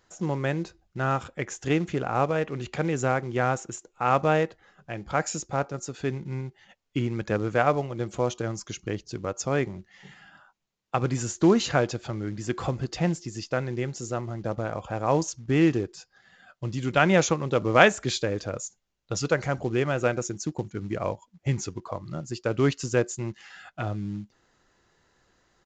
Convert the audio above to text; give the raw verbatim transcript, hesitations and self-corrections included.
ersten Moment nach extrem viel Arbeit und ich kann dir sagen, ja, es ist Arbeit, einen Praxispartner zu finden, ihn mit der Bewerbung und dem Vorstellungsgespräch zu überzeugen. Aber dieses Durchhaltevermögen, diese Kompetenz, die sich dann in dem Zusammenhang dabei auch herausbildet und die du dann ja schon unter Beweis gestellt hast, das wird dann kein Problem mehr sein, das in Zukunft irgendwie auch hinzubekommen, ne? Sich da durchzusetzen, ähm,